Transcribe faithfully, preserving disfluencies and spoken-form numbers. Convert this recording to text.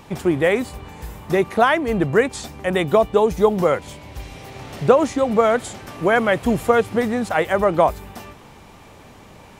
In three days, they climbed in the bridge and they got those young birds. Those young birds were my two first pigeons I ever got.